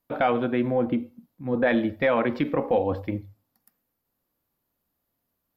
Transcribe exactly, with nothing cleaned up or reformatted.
a causa dei molti modelli teorici proposti.